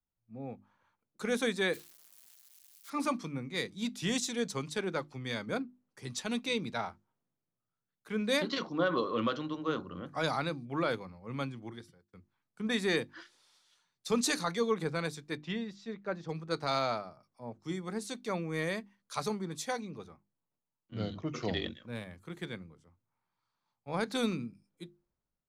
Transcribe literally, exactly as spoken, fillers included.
뭐 그래서 이제 항상 붙는 게 이 디엘씨를 전체를 다 구매하면 괜찮은 게임이다. 그런데 전체 구매하면 얼마 정도인 거예요, 그러면? 아니, 안에 몰라 이거는. 얼마인지 모르겠어요. 하여튼. 근데 이제 전체 가격을 계산했을 때 디엘씨까지 전부 다, 다 어, 구입을 했을 경우에 가성비는 최악인 거죠. 네, 음, 그렇죠. 그렇게 되겠네요. 네, 그렇게 되는 거죠. 어, 하여튼 이,